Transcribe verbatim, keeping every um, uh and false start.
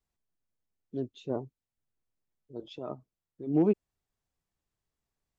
अच्छा। अच्छा। मूवी।